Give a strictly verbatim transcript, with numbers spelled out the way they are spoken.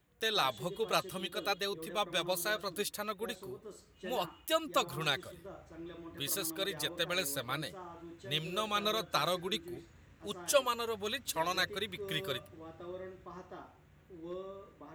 ତେ ଲାଭକୁ ପ୍ରାଥମିକତା ଦେଉଥିବା ବ୍ୟବସାୟ ପ୍ରତିଷ୍ଠାନଗୁଡ଼ିକୁ ମୁଁ ଅତ୍ୟନ୍ତ ଘୃଣା କରେ, ବିଶେଷ କରି ଯେତେବେଳେ ସେମାନେ ନିମ୍ନମାନର ତାରଗୁଡ଼ିକୁ ଉଚ୍ଚମାନର ବୋଲି ଛଳନା କରି ବିକ୍ରି କରି